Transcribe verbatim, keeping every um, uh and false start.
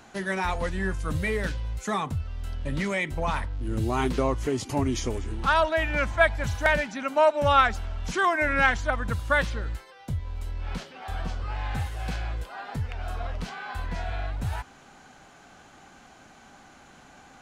figuring out whether you're for me or Trump, and you ain't black. You're a lying dog-faced pony soldier. I'll lead an effective strategy to mobilize true international effort to pressure.